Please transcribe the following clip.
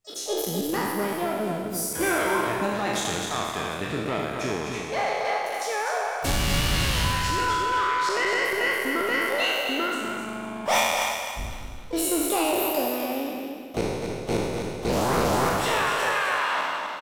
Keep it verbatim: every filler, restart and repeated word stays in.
Her lights turns after little brother George.